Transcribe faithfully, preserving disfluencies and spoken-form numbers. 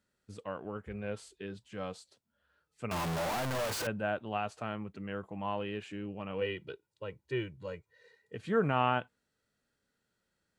artwork in this is just phenomenal. I know I said that the last time with the Miracle Molly issue one oh eight, but like, dude, like if you're not